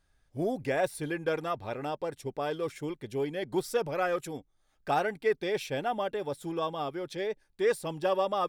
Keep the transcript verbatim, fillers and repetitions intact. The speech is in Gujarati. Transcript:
હું ગેસ સિલિન્ડરના ભરણા પર છુપાયેલો શુલ્ક જોઈને ગુસ્સે ભરાયો છું, કારણ કે તે શેના માટે વસૂલવામાં આવ્યો છે તે સમજાવવામાં આવ્યું નથી.